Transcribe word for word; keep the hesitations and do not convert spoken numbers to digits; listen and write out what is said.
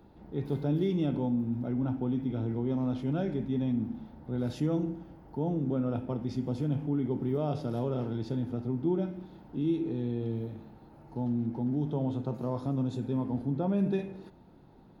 Esto está en línea con algunas políticas del gobierno nacional que tienen relación con bueno, las participaciones público-privadas a la hora de realizar infraestructura y eh, con, con gusto vamos a estar trabajando en ese tema conjuntamente.